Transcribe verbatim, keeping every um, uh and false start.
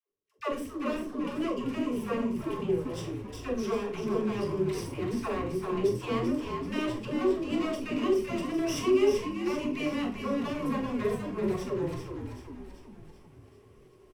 Parece interessante mesmo. Estamos já no mais do aniversário deste ano, mas no dia desta grande festa não chegas, vale a pena voltarmos à conversa com a nossa